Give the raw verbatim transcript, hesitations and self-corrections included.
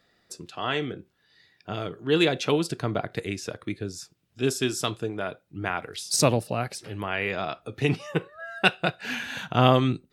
some time. And uh, really, I chose to come back to A S E C because this is something that matters. Subtle flex. In my uh, opinion. um,